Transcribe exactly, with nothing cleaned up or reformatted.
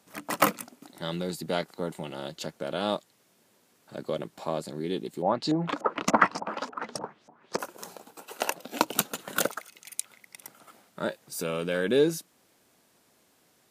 Um, there's the back card if you want to check that out. Uh, go ahead and pause and read it if you want to. Alright, so there it is.